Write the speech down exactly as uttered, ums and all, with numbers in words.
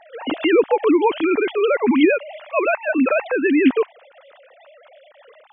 y cielo fabuloso el resto de la comunidad habrá que andar de viento.